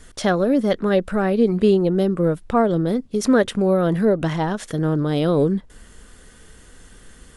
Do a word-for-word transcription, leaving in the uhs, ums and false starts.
Tell her that my pride in being a member of Parliament is much more on her behalf than on my own.